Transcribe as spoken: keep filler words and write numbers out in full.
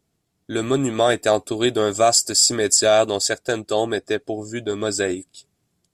Le monument était entouré d'un vaste cimetière dont certaines tombes étaient pourvues de mosaïques.